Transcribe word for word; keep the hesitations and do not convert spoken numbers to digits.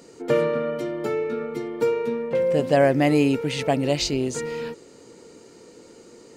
That there are many British Bangladeshis